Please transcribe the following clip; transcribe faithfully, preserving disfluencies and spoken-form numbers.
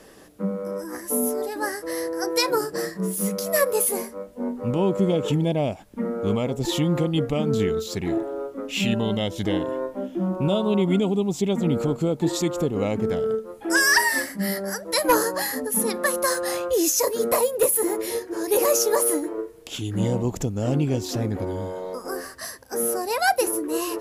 それはでも好きなんです。僕が君なら生まれた瞬間にバンジーをしてるよ。紐なしで。なのに身の程も知らずに告白してきてるわけだ。ああ、でも先輩と一緒にいたいんです。お願いします。君は僕と何がしたいのかな。それはですね、